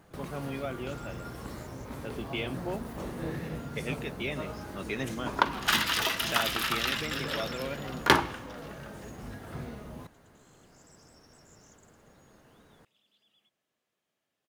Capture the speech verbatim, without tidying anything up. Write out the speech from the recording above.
Cosa muy valiosa ya. O sea, tu tiempo es el que tienes, no tienes más. O sea, tú tienes veinticuatro horas en...